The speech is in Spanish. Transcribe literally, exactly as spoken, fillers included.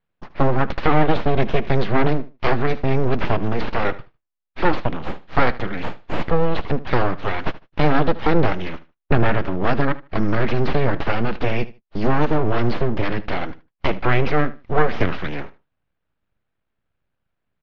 For what Congress need to keep things running, everything would suddenly stop. Hospitals, factories, schools, and power plants, they all depend on you. No matter the weather, emergency, or time of day, you're the ones who get it done. At Grainger, we're here for you.